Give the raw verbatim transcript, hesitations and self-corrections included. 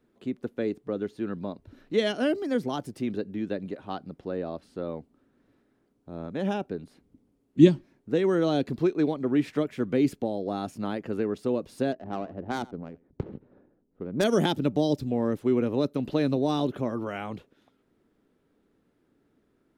Keep the faith, brother. Sooner bump. Yeah, I mean, there's lots of teams that do that and get hot in the playoffs, so um, it happens. Yeah. They were uh, completely wanting to restructure baseball last night because they were so upset how it had happened. Like, it would have never happened to Baltimore if we would have let them play in the wild card round.